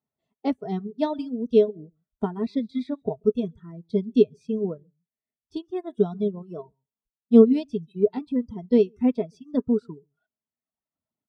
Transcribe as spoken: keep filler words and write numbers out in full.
F M 一零五点五 法拉盛之声广播电台整点新闻。今天的主要内容有：纽约警局安全团队开展新的部署，